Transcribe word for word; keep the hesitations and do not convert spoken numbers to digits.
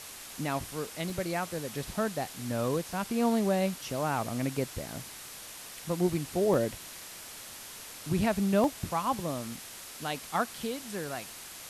Now, for anybody out there that just heard that, no, it's not the only way. Chill out. I'm going to get there. But moving forward, we have no problem. Like, our kids are, like,